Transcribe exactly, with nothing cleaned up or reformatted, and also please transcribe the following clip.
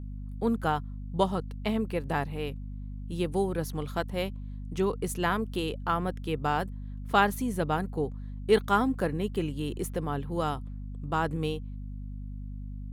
उनका बहुत अहम किरदार है। ये वो रस्मुल ख़त है जो इस्लाम के आमद के बाद फ़ारसी ज़बान को इरक़ाम करने के लिए इस्तेमाल हुआ। बाद में